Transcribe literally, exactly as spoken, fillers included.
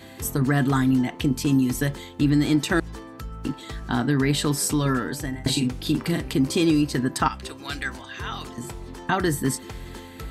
It's the redlining that continues, the, even the internal, uh, the racial slurs, and as you keep continuing to the top to wonder, well, how does how does this